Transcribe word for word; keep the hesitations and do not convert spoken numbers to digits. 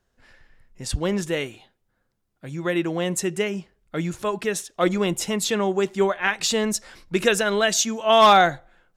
It's Wednesday. Are you ready to win today? Are you focused? Are you intentional with your actions? Because unless you are,